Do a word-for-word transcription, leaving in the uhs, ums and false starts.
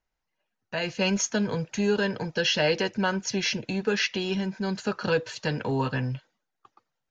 Bei Fenstern und Türen unterscheidet man zwischen überstehenden und verkröpften Ohren.